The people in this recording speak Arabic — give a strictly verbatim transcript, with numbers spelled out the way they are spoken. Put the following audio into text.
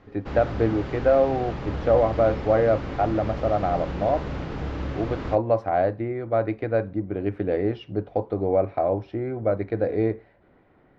بتتبل وكده، وبتتشوح بقى شوية في حلة مثلا على النار، وبتخلص عادي. وبعد كده تجيب رغيف العيش، بتحط جواه الحواوشي، وبعد كده ايه